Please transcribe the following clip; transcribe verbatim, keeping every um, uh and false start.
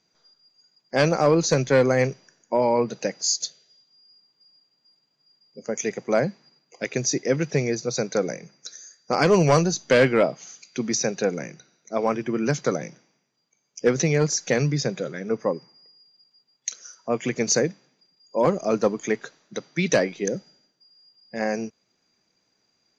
and I will center align all the text. If I click apply, I can see everything is now center aligned. Now I don't want this paragraph to be center aligned. I want it to be left aligned. Everything else can be center aligned, no problem. I'll click inside, or I'll double click the P tag here, and